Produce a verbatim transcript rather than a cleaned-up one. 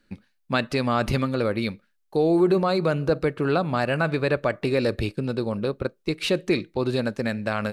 മറ്റ് മാധ്യമങ്ങൾ വഴിയും കോവിഡുമായി ബന്ധപ്പെട്ടുള്ള മരണവിവര പട്ടിക ലഭിക്കുന്നത് കൊണ്ട് പ്രത്യക്ഷത്തിൽ പൊതുജനത്തിന് എന്താണ്